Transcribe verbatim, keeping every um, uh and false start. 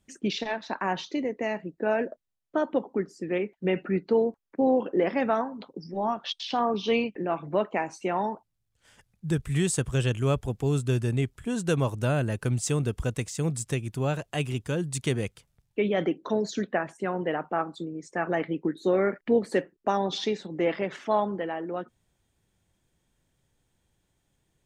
qui cherchent à acheter des terres agricoles, pas pour cultiver, mais plutôt pour les revendre, voire changer leur vocation. De plus, ce projet de loi propose de donner plus de mordant à la Commission de protection du territoire agricole du Québec. Il y a des consultations de la part du ministère de l'Agriculture pour se pencher sur des réformes de la loi.